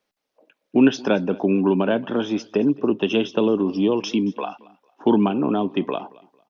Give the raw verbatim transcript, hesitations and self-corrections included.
Un estrat de conglomerat resistent protegeix de l'erosió el cim pla, formant un altiplà.